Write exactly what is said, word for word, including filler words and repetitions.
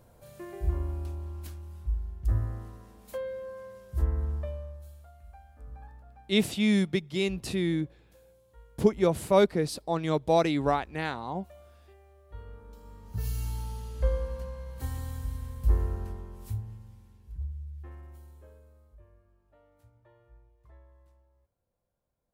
If you begin to put your focus on your body right now,